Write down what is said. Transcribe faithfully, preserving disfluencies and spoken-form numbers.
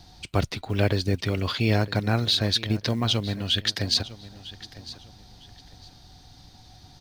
particulares de teología, Canals ha escrito más o menos extensa.